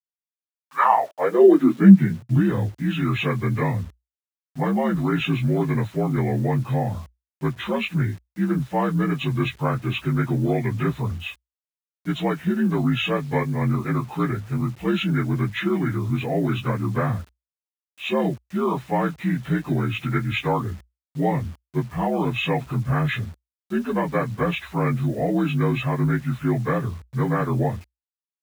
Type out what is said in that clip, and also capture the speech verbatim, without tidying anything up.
Now, I know what you're thinking, Leo, easier said than done. My mind races more than a Formula One car. But trust me, even five minutes of this practice can make a world of difference. It's like hitting the reset button on your inner critic and replacing it with a cheerleader who's always got your back. So, here are five key takeaways to get you started. one. The power of self-compassion. Think about that best friend who always knows how to make you feel better, no matter what.